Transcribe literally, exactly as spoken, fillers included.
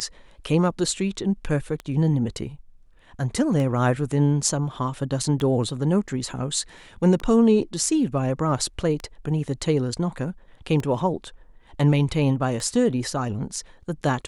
guests came up the street in perfect unanimity, until they arrived within some half a dozen doors of the notary's house, when the pony, deceived by a brass plate beneath a tailor's knocker, came to a halt, and maintained by a sturdy silence that that